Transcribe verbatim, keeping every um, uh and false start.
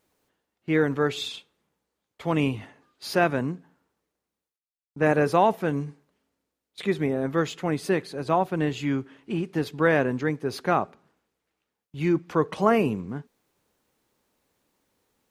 here in verse twenty-seven, that as often, excuse me, in verse twenty-six, as often as you eat this bread and drink this cup, you proclaim